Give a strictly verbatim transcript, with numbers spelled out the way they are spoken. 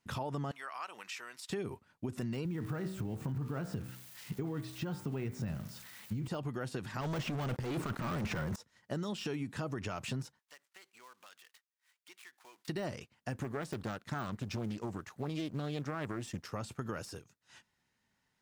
Call them on your auto insurance too with the Name Your Price tool from Progressive. It works just the way it sounds. You tell Progressive how much you want to pay for car insurance, and they'll show you coverage options that fit your budget. Get your quote today at Progressive dot com to join the over twenty-eight million drivers who trust Progressive.